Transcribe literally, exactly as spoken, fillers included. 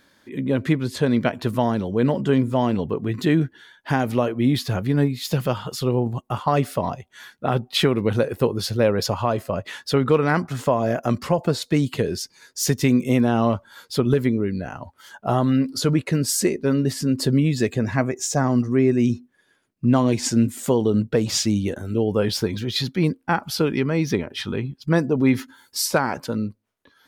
you know, people are turning back to vinyl. We're not doing vinyl, but we do have, like we used to have, you know, you used to have a sort of a, a hi-fi. Our children were, thought this hilarious, a hi-fi. So we've got an amplifier and proper speakers sitting in our sort of living room now. Um, so we can sit and listen to music and have it sound really nice and full and bassy and all those things, which has been absolutely amazing, actually. It's meant that we've sat and